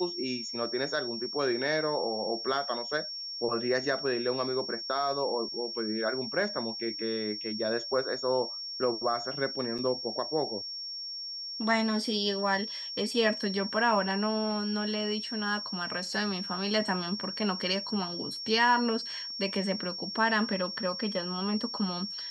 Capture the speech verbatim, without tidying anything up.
y si no tienes algún tipo de dinero o, o plata, no sé, podrías ya pedirle a un amigo prestado o, o pedir algún préstamo que, que, que ya después eso lo vas reponiendo poco a poco. Bueno, sí, igual es cierto, yo por ahora no, no le he dicho nada como al resto de mi familia, también porque no quería como angustiarlos, de que se preocuparan, pero creo que ya es momento como